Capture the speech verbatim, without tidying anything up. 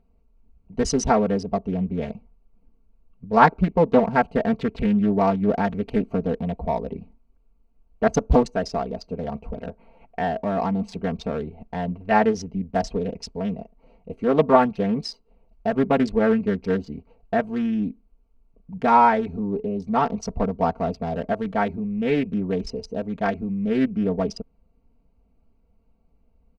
This is how it is about the N B A. Black people don't have to entertain you while you advocate for their inequality. That's a post I saw yesterday on Twitter, uh, or on Instagram, sorry, and that is the best way to explain it. If you're LeBron James, everybody's wearing your jersey. Every guy who is not in support of Black Lives Matter, every guy who may be racist, every guy who may be a white supremacist,